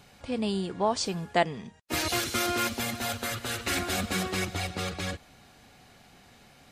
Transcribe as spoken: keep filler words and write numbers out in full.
ធានី Washington